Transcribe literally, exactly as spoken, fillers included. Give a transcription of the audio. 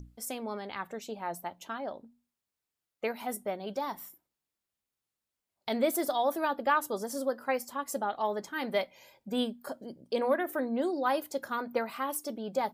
the same woman after she has that child. There has been a death. And this is all throughout the Gospels. This is what Christ talks about all the time, that the in order for new life to come, there has to be death.